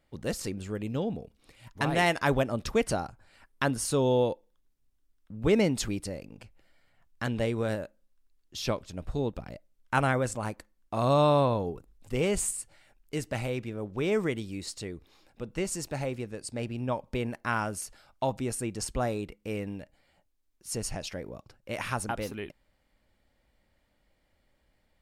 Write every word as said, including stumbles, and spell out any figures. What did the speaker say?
well, this seems really normal. Right. And then I went on Twitter and saw women tweeting, and they were shocked and appalled by it. And I was like, oh, this is behavior that we're really used to, but this is behavior that's maybe not been as obviously displayed in cis het straight world. It hasn't Absolutely. been.